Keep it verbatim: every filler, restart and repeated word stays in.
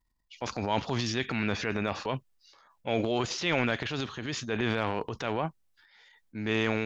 Je pense qu'on va improviser comme on a fait la dernière fois. En gros, si on a quelque chose de prévu, c'est d'aller vers Ottawa, mais on